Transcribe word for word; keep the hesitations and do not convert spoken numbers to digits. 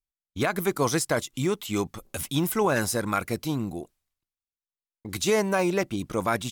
Jak wykorzystać YouTube w influencer marketingu? Gdzie najlepiej prowadzić